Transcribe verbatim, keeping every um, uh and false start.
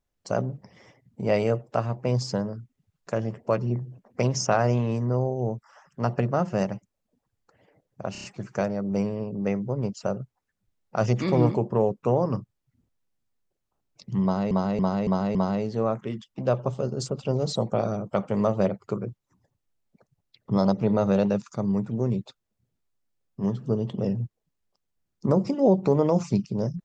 sabe? E aí eu tava pensando que a gente pode pensar em ir no, na primavera. Acho que ficaria bem, bem bonito, sabe? A gente colocou Uhum. pro outono, mas, mas, mas, mas, mas eu acredito que dá para fazer essa transação para para primavera, porque lá na primavera deve ficar muito bonito, muito bonito mesmo. Não que no outono não fique, né?